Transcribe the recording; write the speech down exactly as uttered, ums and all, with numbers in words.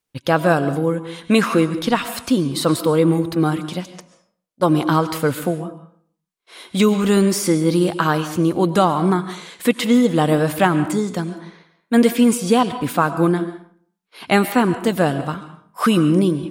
Mörka völvor med sju kraftting som står emot mörkret. De är allt för få. Jorun, Siri, Aithni och Dana förtvivlar över framtiden, men det finns hjälp i faggorna. En femte völva, Skymning,